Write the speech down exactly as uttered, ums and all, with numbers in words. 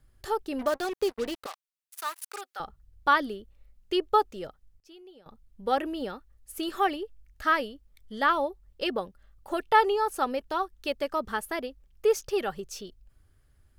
ବୌଦ୍ଧ କିମ୍ବଦନ୍ତୀଗୁଡ଼ିକ ସଂସ୍କୃତ, ପାଲି, ତିବ୍ବତୀୟ, ଚୀନୀୟ, ବର୍ମୀୟ, ସିଂହଳୀ, ଥାଇ, ଲାଓ ଏବଂ ଖୋଟାନୀୟ ସମେତ କେତେକ ଭାଷାରେ ତିଷ୍ଠି ରହିଛି ।